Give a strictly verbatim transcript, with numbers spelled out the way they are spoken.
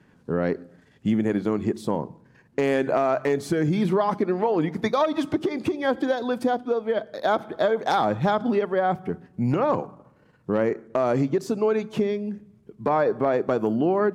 right? He even had his own hit song. And uh, and so he's rocking and rolling. You can think, oh, he just became king after that, lived happily ever after. Uh, happily ever after. No, right? Uh, he gets anointed king by by by the Lord.